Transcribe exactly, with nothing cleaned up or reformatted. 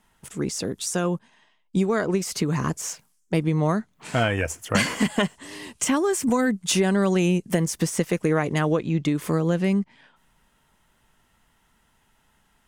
research. So you wear at least two hats, maybe more. Uh, yes, that's right. Tell us more generally than specifically right now what you do for a living.